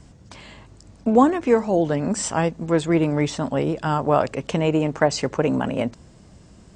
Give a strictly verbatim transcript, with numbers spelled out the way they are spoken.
One of your holdings, I was reading recently, uh, well, a Canadian press you're putting money in.